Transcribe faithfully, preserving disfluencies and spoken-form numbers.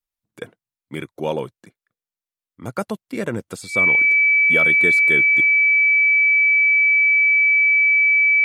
sitten, Mirkku aloitti. Mä kato tiedän, että sä sanoit. Jari keskeytti.